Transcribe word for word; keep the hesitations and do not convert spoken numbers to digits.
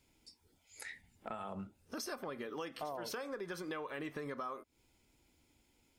Um, That's definitely good. Like, oh. for saying that he doesn't know anything about